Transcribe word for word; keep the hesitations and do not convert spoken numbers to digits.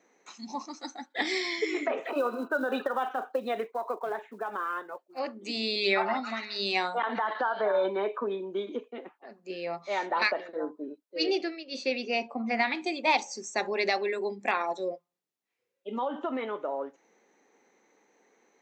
Beh, io mi sono ritrovata a spegnere il fuoco con l'asciugamano. Oddio, mamma mia. È andata bene, quindi. Oddio. È andata Ma, così. Quindi tu mi dicevi che è completamente diverso il sapore da quello comprato? È molto meno dolce.